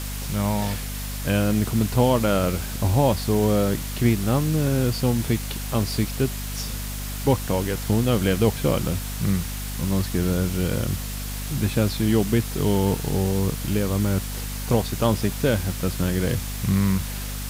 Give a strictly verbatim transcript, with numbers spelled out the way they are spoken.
Ja, en kommentar där. Jaha, så kvinnan som fick ansiktet borttaget, hon överlevde också, eller? Mm. Om någon skriver, det känns ju jobbigt att, att leva med ett trasigt ansikte efter en sån här grej. Mm.